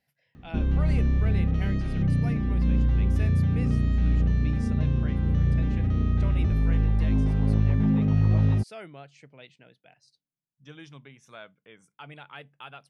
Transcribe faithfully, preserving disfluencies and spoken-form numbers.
Uh, brilliant, brilliant. Characters are explained, motivation makes sense. Miz delusional, B celeb craving for attention. Donnie the friend and Dex is awesome. Everything I love this so much. Triple H knows best. Delusional B celeb is. I mean, I, I that's